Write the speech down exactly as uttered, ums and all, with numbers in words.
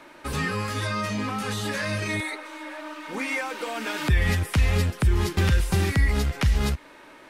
We are gonna dance into the sea.